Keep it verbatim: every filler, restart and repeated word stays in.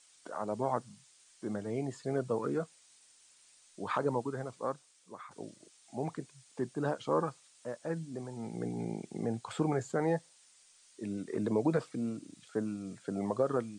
على بعد بملايين السنين الضوئيه، وحاجه موجوده هنا في الارض وممكن تديلها اشاره اقل من من من كسور من الثانيه اللي موجوده في في في المجره